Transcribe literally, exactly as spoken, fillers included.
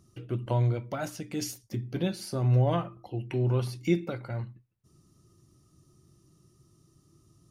Laikotarpiu Tongą pasiekė stipri Samoa kultūros įtaka.